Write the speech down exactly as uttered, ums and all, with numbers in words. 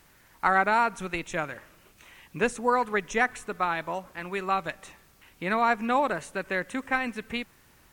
are at odds with each other. This world rejects the Bible, and we love it. You know, I've noticed that there are two kinds of people.